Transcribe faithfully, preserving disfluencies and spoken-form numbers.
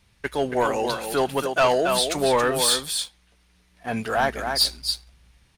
world filled with elves, dwarves, and dragons.